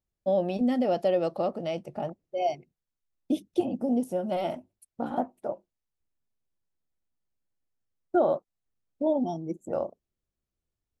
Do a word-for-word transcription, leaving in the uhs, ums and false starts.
もうみんなで渡れば怖くないって感じで、一軒行くんですよね。バーッと。そう、そうなんですよ。